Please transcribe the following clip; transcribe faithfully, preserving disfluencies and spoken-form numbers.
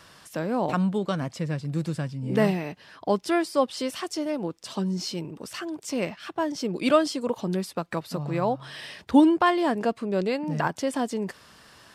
있어요. 담보가 나체 사진, 누드 사진이에요. 네, 어쩔 수 없이 사진을 뭐 전신, 뭐 상체, 하반신 뭐 이런 식으로 건넬 수밖에 없었고요. 와. 돈 빨리 안 갚으면은 네. 나체 사진